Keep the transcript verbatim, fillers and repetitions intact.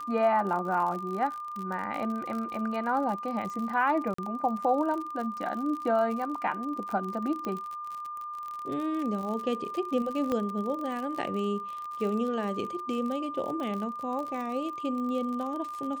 da, lò gò gì á, mà em em em nghe nói là cái hệ sinh thái rừng cũng phong phú lắm, lên trển chơi ngắm cảnh chụp hình cho biết chị. Ừm, rồi ok, chị thích đi mấy cái vườn vườn quốc gia lắm, tại vì kiểu như là chị thích đi mấy cái chỗ mà nó có cái thiên nhiên nó nó, nó